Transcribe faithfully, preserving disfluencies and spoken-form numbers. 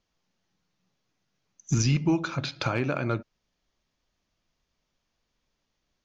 Sieburg hat Teile einer